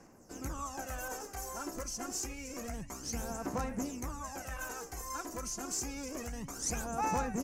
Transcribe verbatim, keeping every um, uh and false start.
بیماره ام پر شمشیر شفای بیماره ام پر شمشیر شفای